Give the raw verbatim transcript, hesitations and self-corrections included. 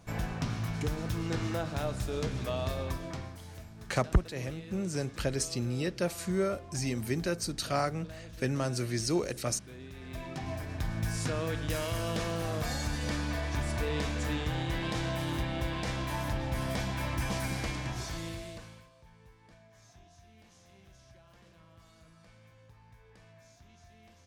Kaputte Hemden sind prädestiniert dafür, sie im Winter zu tragen, wenn man sowieso etwas